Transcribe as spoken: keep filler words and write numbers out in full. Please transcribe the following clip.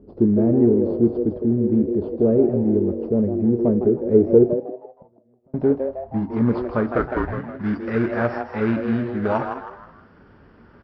To manually switch between the display and the electronic viewfinder, a photo, the image placer, the A S A E lock,